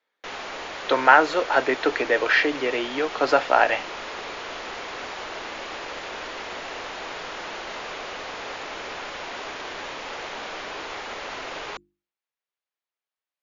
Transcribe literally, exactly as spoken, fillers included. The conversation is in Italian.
Tommaso ha detto che devo scegliere io cosa fare.